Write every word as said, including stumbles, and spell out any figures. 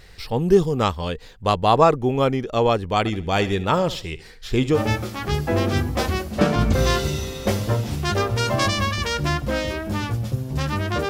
সন্দেহ না হয় বা বাবার গোঙানির আওয়াজ বাড়ির বাইরে না আসে সেই জন্য